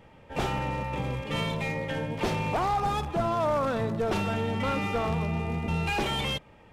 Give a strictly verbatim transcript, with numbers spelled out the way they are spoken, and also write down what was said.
All I'm doing, just singing my song.